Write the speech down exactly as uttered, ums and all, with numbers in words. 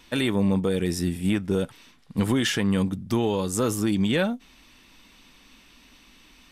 на лівому березі від Вишеньок до Зазим'я.